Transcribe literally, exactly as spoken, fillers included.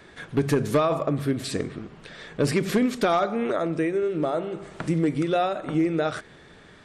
Betetwav am fünfzehnten Es gibt fünf Tage, an denen man die Megillah je nach